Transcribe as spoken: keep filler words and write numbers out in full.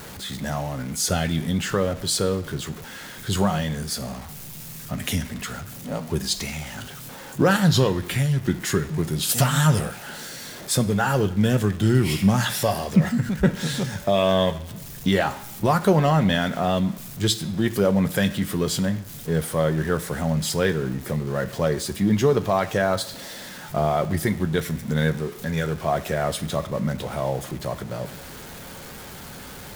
She's now on an Inside You intro episode because because Ryan is uh, on a camping trip yep. with his dad. Ryan's on a camping trip with his father. Something I would never do with my father. uh, yeah, a lot going on, man. Um, just briefly, I want to thank you for listening. If uh, you're here for Helen Slater, you've come to the right place. If you enjoy the podcast, uh, we think we're different than any other, any other podcast. We talk about mental health. We talk about